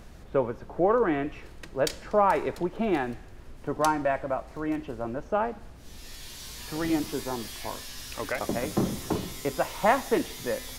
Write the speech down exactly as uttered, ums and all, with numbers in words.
So if it's a quarter inch, let's try, if we can, to grind back about three inches on this side, three inches on the part. Okay. Okay. It's a half inch thick.